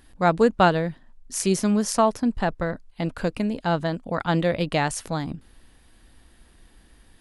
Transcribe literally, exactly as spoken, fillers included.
Rub with butter, season with salt and pepper, and cook in the oven or under a gas flame.